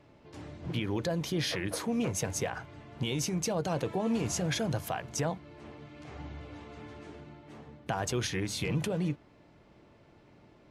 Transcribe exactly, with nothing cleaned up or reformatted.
比如粘贴时粗面向下，粘性较大的光面向上的反胶；打球时旋转力